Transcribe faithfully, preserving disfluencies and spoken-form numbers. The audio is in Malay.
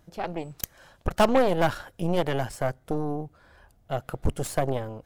Encik Amrin? Pertama ialah ini adalah satu uh, keputusan yang